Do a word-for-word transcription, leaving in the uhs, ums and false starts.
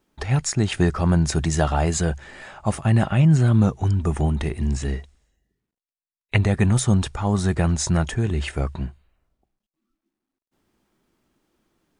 Herzlich willkommen zu dieser Reise auf eine einsame, unbewohnte Insel, in der Genuss und Pause ganz natürlich wirken.